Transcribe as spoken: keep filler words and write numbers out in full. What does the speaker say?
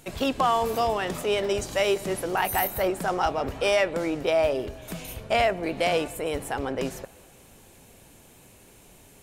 Keep on going, seeing these faces, and like I say, some of them every day, every day seeing some of these faces.